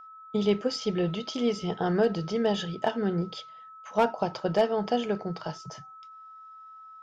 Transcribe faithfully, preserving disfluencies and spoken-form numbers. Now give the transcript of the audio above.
Il est possible d'utiliser un mode d'imagerie harmonique pour accroître davantage le contraste.